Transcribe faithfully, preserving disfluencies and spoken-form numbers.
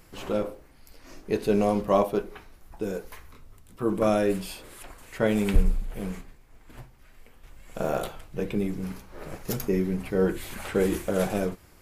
stuff. It's a nonprofit that provides training and, and uh, they can even, I think they even charge trade or have